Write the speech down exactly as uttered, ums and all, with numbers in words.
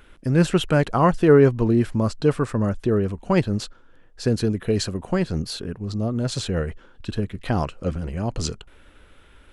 In this respect, our theory of belief must differ from our theory of acquaintance, since in the case of acquaintance it was not necessary to take account of any opposite.